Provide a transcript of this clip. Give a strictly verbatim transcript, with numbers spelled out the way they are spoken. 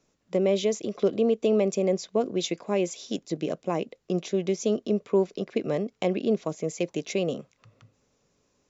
The measures include limiting maintenance work which requires heat to be applied, introducing improved equipment and reinforcing safety training.